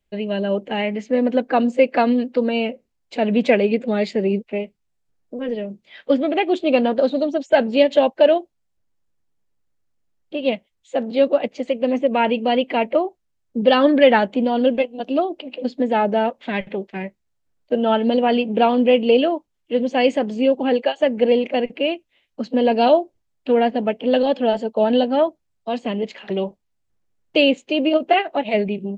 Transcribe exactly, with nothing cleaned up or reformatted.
Calorie वाला होता है, जिसमें मतलब कम से कम तुम्हें चर्बी चढ़ेगी तुम्हारे शरीर पे। समझ रहे हो? उसमें पता है कुछ नहीं करना होता, उसमें तुम सब सब्जियां चॉप करो। ठीक है। सब्जियों को अच्छे से एकदम ऐसे बारीक बारीक काटो। ब्राउन ब्रेड आती, नॉर्मल ब्रेड मत लो क्योंकि उसमें ज्यादा फैट होता है। तो नॉर्मल वाली ब्राउन ब्रेड ले लो। फिर उसमें सारी सब्जियों को हल्का सा ग्रिल करके उसमें लगाओ। थोड़ा सा बटर लगाओ, थोड़ा सा कॉर्न लगाओ और सैंडविच खा लो। टेस्टी भी होता है और हेल्दी भी।